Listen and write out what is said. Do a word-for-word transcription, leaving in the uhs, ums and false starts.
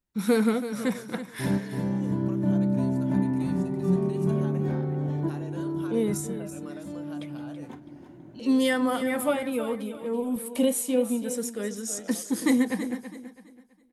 Isso. Minha, ma- minha avó era yogi, eu cresci ouvindo essas coisas.